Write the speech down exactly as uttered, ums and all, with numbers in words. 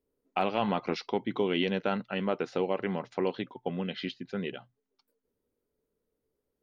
Alga makroskopiko gehienetan hainbat ezaugarri morfologiko komun existitzen dira.